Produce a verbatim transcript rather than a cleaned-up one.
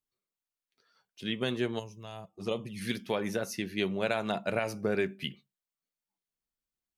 Czyli będzie można zrobić wirtualizację VMware'a na Raspberry Pi.